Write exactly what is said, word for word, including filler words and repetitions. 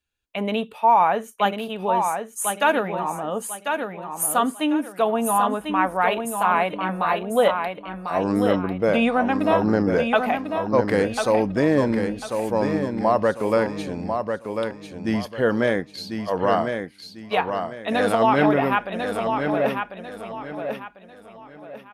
And then he paused, like he, he was like stuttering was, almost, like stuttering almost. Something's stuttering. going on Something's with my right side and my lip. And my I remember lip. that. Do you remember that? I remember that. Do you okay. remember that? Okay. okay. So okay. then, okay. so from then, my recollection, my recollection, these paramedics, these paramedics, yeah. arrived. And there's a lot more that happened. And there's a lot more that happened. And there's a lot more that happened.